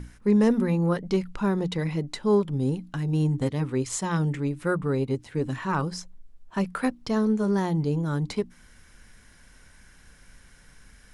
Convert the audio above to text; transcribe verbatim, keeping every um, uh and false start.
Remembering what Dick Parmiter had told me, I mean that every sound reverberated through the house, I crept down the landing on tip